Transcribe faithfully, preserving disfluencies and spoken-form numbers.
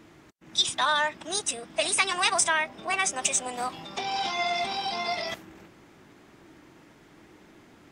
Star, me too. Feliz año nuevo, Star. Buenas noches, mundo.